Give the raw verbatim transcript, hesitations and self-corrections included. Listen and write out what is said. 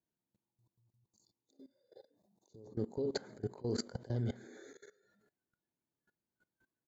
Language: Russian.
Злобный кот, приколы с котами.